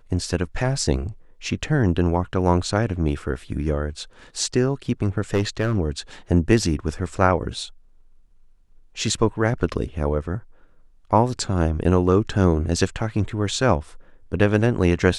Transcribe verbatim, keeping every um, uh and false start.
Instead of passing, she turned and walked alongside of me for a few yards, still keeping her face downwards and busied with her flowers. She spoke rapidly, however, all the time in a low tone as if talking to herself, but evidently addressing